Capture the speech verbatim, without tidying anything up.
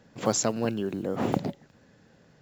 for someone you love.